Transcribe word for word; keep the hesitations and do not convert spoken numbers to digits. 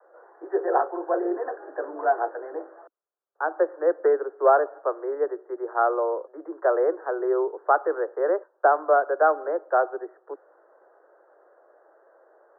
Ide sela akuru palene nak kita rumurang hasanene. Antes ne Pedro Suarez família decide halo didin kalen haleu fatin refere tamba dadang ne caso de